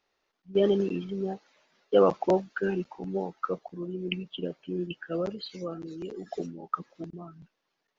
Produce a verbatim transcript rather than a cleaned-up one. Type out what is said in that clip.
Diane ni izina ry'abakobwa rikomoka ku rurimi rw'Ikilatini rikaba risobanuye “Ukomoka ku Mana”